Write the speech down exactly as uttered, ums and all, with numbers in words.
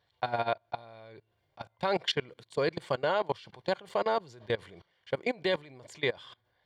הטנק שצועד לפניו או שפותח לפניו זה דבלין. עכשיו אם דבלין מצליח